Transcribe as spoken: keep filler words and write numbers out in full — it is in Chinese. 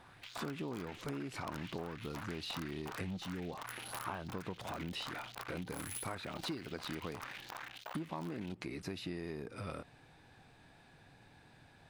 这就有非常多的这些 N G O 啊，很多的团体啊等等，他想借这个机会，一方面给这些呃